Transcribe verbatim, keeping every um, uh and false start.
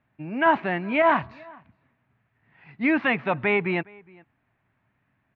Nothing yet. You think the baby in